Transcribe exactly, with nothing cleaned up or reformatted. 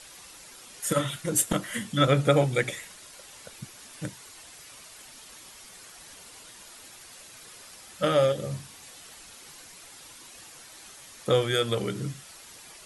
صح صح، انا قلتهم لك. اه. طب يلا قول.